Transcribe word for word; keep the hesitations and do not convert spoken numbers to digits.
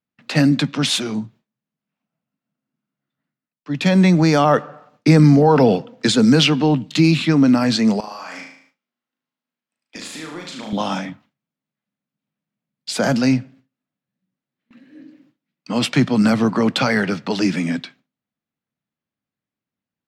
tend to pursue. Pretending we are immortal is a miserable, dehumanizing lie. It's the original lie. Sadly, most people never grow tired of believing it.